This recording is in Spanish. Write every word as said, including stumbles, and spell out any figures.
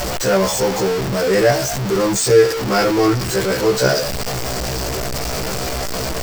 Trabajó con madera, bronce, mármol, terracota